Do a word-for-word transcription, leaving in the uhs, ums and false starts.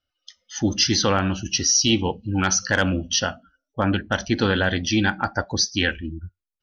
Fu ucciso l'anno successivo in una scaramuccia quando il partito della regina attaccò Stirling.